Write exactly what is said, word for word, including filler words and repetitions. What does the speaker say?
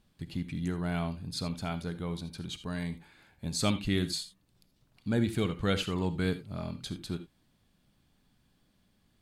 to keep you year-round, and sometimes that goes into the spring. And some kids maybe feel the pressure a little bit um, to, to